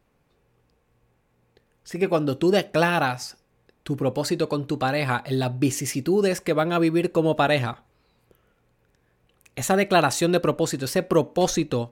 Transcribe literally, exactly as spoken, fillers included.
Así que cuando tú declaras tu propósito con tu pareja, en las vicisitudes que van a vivir como pareja, esa declaración de propósito, ese propósito